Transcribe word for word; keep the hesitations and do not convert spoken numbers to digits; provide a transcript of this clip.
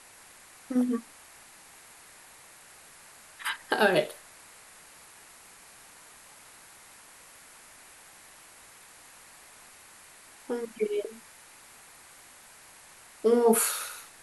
Ujú. A ver. Ok. Uf.